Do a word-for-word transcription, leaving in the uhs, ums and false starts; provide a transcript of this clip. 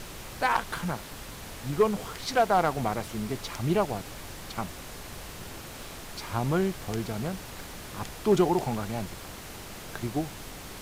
딱 하나, 이건 확실하다라고 말할 수 있는 게 잠이라고 하죠. 잠. 잠을 덜 자면 압도적으로 건강에 안 돼요. 그리고